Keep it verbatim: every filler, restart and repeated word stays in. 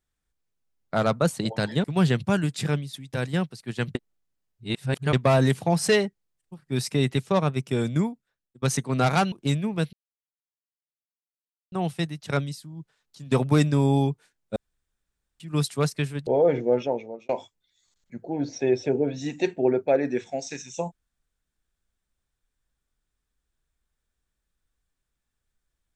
À la base, c'est italien. Moi, j'aime pas le tiramisu italien parce que j'aime. Et, et bah, les Français, je trouve que ce qui a été fort avec euh, nous, eh ben, c'est qu'on a ramené. Et nous, maintenant, on fait des tiramisu, Kinder Bueno, Tulos, tu vois ce que je veux dire? Ouais, ouais, je vois le genre, je vois le genre. Du coup, c'est c'est revisité pour le palais des Français, c'est ça?